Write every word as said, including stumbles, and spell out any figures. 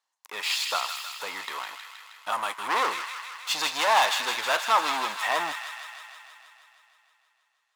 ish stuff that you're doing. And I'm like, really? She's like, yeah. She's like, if that's not what you intend